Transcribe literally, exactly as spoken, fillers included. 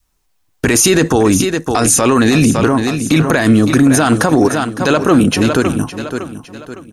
Presiede poi, Presiede poi al Salone del Libro, Salone del Libro il premio Grinzane Cavour della provincia di Torino.